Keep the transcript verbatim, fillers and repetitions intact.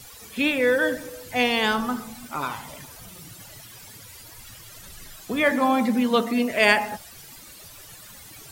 Here am I. We are going to be looking at